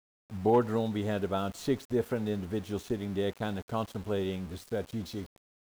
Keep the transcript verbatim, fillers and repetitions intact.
boardroom. We had about six different individuals sitting there kind of contemplating the strategic